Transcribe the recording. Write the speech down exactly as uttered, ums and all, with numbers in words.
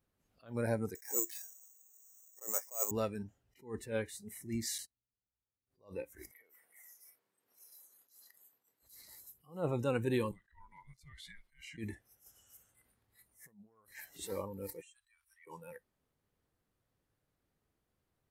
I'm going to have another coat. Probably my five eleven Gore-Tex and fleece. Love that freaking coat. I don't know if I've done a video on that's actually an issue from work, so I don't know if I should do a video on that or